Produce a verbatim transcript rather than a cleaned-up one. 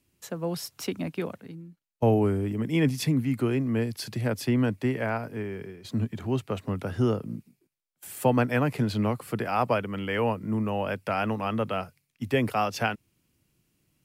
så vores ting er gjort inden. Og øh, jamen, en af de ting, vi er gået ind med til det her tema, det er øh, sådan et hovedspørgsmål, der hedder, får man anerkendelse nok for det arbejde, man laver, nu når at der er nogle andre, der i den grad tager